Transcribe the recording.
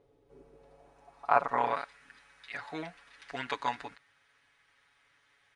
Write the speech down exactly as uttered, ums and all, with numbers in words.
arroba yahoo punto com.